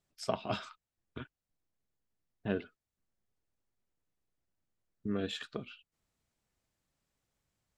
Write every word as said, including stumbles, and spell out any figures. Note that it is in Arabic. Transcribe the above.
صح. حلو. ماشي اختار.